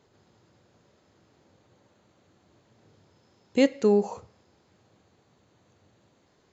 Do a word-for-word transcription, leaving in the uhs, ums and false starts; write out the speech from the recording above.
петух